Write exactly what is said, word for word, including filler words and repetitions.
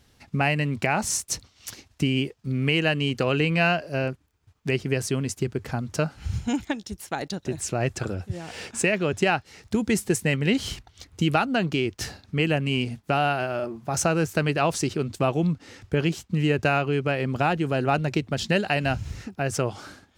meinen Gast, die Melanie Dollinger. Äh, welche Version ist dir bekannter? Die zweitere. Die zweitere. Ja. Sehr gut. Ja, du bist es nämlich, die wandern geht. Melanie, was hat es damit auf sich und warum berichten wir darüber im Radio? Weil wandern geht mal schnell einer. Also